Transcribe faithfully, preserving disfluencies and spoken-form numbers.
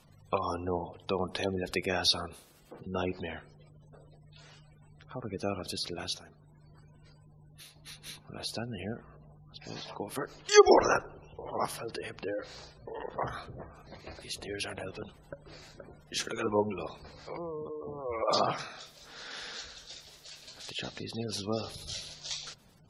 Oh no, don't tell me that the gas on. Nightmare. How do I get out of this the last time? Well, I stand here. I suppose go for it. You go to that! Oh, I felt the hip there. Oh, these stairs aren't helping. You should have got a bungalow. Oh. I have to chop these nails as well.